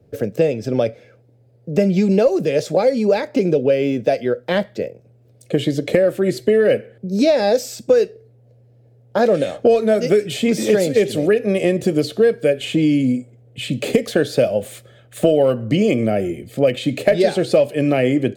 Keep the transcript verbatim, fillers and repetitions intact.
different things. And I'm like, then you know this. Why are you acting the way that you're acting? Because she's a carefree spirit. Yes, but I don't know. Well, no, the, she's it's, it's written into the script that she she kicks herself for being naive. Like, she catches yeah. herself in naivety